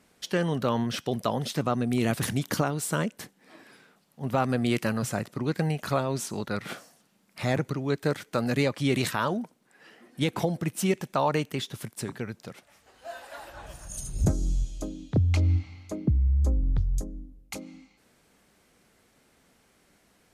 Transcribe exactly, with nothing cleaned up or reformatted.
und am spontansten, wenn man mir einfach Niklaus sagt. Und wenn man mir dann noch sagt Bruder Niklaus oder Herr Bruder, dann reagiere ich auch. Je komplizierter die Anrede, desto verzögerter.